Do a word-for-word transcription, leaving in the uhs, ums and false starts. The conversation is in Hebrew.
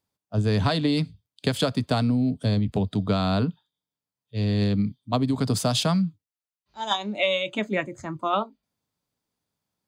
אז היי לי, כיף שאת איתנו מפורטוגל. מה בדיוק את עושה שם? אהלן, כיף להיות איתכם פה.